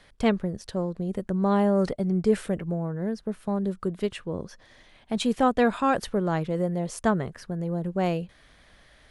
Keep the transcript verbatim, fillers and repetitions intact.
Temperance told me that the mild and indifferent mourners were fond of good victuals, and she thought their hearts were lighter than their stomachs when they went away.